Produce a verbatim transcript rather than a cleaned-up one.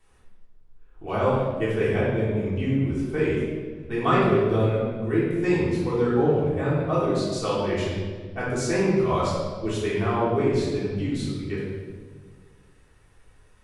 While, if they had been imbued with faith, they might have done great things for their own and others' salvation at the same cost which they now waste in abuse of the gift.